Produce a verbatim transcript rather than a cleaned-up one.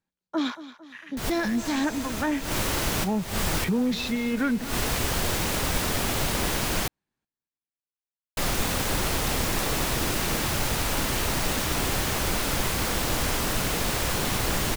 아 자 자 한번만. 어 병실은